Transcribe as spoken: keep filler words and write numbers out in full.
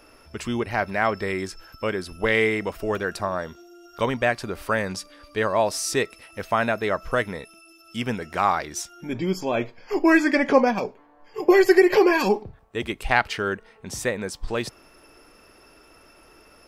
which we would have nowadays, but is way before their time. Going back to the friends, they are all sick and find out they are pregnant. Even the guys. And the dude's like, where's it gonna come out? Where's it gonna come out? They get captured and set in this place.